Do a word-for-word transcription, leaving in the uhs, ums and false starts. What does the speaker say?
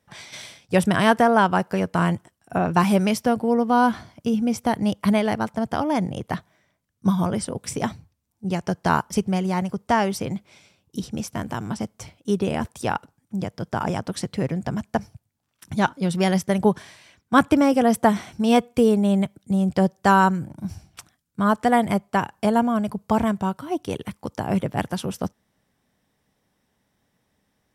Jos me ajatellaan vaikka jotain vähemmistöön kuuluvaa ihmistä, niin hänellä ei välttämättä ole niitä mahdollisuuksia. Ja tota, sitten meillä jää niinku täysin ihmisten tämmöiset ideat ja, ja tota, ajatukset hyödyntämättä. Ja jos vielä sitä niinku Matti Meikäläistä miettii, niin, niin tota, mä ajattelen, että elämä on niinku parempaa kaikille kuin tämä yhdenvertaisuus.